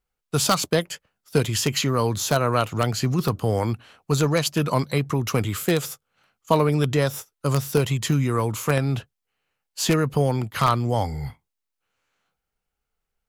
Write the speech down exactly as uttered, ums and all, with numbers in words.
The suspect, thirty-six-year-old Sararat Rangsivuthapon, was arrested on April twenty-fifth following the death of a thirty-two-year-old friend, Siripon Khanwong.